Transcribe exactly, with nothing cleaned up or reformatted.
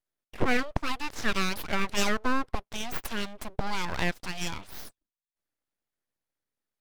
Chrome-plated headers are available, but these tend to blow after use.